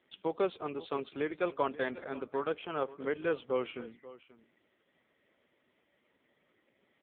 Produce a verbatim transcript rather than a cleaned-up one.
focus on the song's lyrical content and the production of Midler's version.